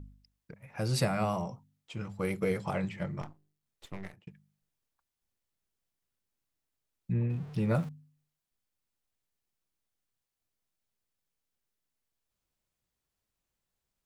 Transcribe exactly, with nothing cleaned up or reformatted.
对，还是想要就是回归华人圈吧，这种感觉。嗯，你呢？